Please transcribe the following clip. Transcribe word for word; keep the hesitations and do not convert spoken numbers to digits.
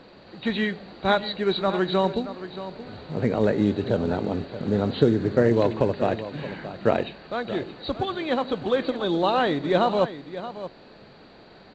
Could you perhaps give us another example? I think I'll let you determine that one. I mean, I'm sure you'll be very well qualified. Right. Thank you. Supposing you have to blatantly lie, do you have a...